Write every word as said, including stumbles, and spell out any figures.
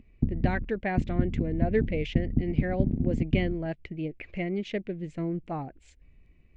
The doctor passed on to another patient, and Harold was again left to the companionship of his own thoughts.